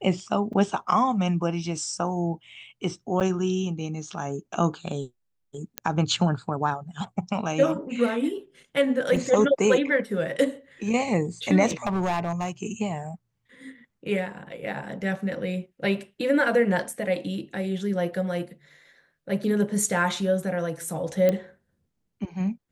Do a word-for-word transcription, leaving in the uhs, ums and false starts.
It's so what's an almond, but it's just so it's oily, and then it's like, okay, I've been chewing for a while now. Like No, right? And like it's there's so no thick. flavor to it. Yes, and that's Chewy. probably why I don't like it. Yeah. Yeah, yeah, definitely. Like even the other nuts that I eat, I usually like them like like you know the pistachios that are like salted. hmm